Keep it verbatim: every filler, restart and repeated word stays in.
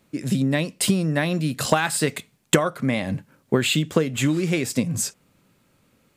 the nineteen ninety classic Darkman, where she played Julie Hastings.